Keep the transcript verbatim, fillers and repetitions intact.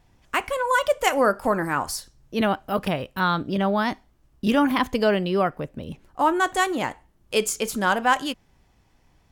I kind of like it that we're a corner house. You know, okay, um, you know what? You don't have to go to New York with me. Oh, I'm not done yet. It's it's not about you.